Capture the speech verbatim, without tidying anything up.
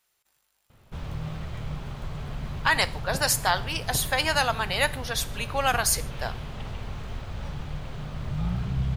En èpoques d'estalvi es feia de la manera que us explico a la recepta.